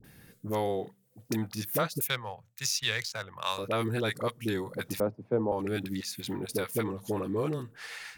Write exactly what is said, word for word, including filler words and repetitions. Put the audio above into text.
hvor jamen, de første fem år, det siger ikke særlig meget. Der vil man heller ikke opleve, at de første fem år nødvendigvis, hvis man investerer fem hundrede kroner om måneden,